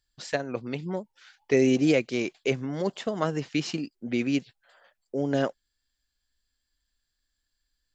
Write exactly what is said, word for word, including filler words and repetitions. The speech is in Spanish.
sean los mismos, te diría que es mucho más difícil vivir una